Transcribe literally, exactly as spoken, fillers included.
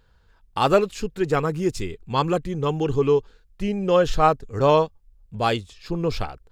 আদালত সূত্রে জানা গিয়েছে, মামলাটির নম্বর হল তিন নয় সাত ঢ বাইশ শূন্য সাত